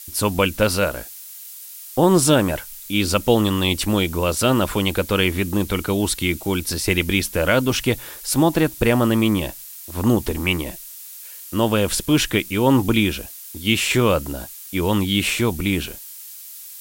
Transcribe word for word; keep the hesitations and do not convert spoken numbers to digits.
лицо Бальтазара. Он замер, и заполненные тьмой глаза, на фоне которой видны только узкие кольца серебристой радужки, смотрят прямо на меня, внутрь меня. Новая вспышка, и он ближе. Еще одна, и он еще ближе.